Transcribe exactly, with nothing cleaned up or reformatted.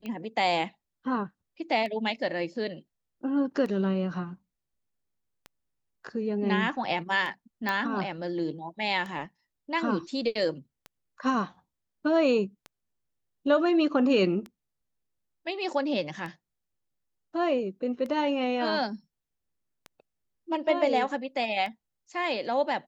นี่ค่ะพี่แต่ค่ะพี่แต่รู้ไหมเกิดอะไรขึ้นเออเกิดอะไรอะคะคือยังไงน้าของแอมอะน้าของแอมค่ะมาหรือน้องแม่อะค่ะนั่งอยู่ที่ค่ะเดิมค่ะเฮ้ยแล้วไม่มีคนเห็นไม่มีคนเห็นค่ะเฮ้ยเป็นไปได้ไงเออะอมันเป็นไปเฮ้ยแล้วค่ะพี่แต่ใช่แล้วแบบ